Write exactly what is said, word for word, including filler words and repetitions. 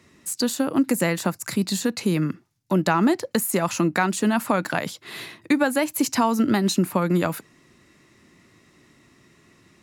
und gesellschaftskritische Themen. Und damit ist sie auch schon ganz schön erfolgreich. Über sechzigtausend Menschen folgen ihr auf